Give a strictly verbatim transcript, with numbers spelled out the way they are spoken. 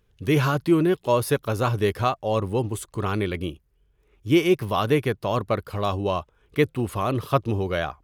دیہاتیوں نے قوس قزح دیکھا اور وہ مسکرانے لگیں۔ یہ ایک وعدے کے طور پر کھڑا ہوا کہ طوفان ختم ہو گیا۔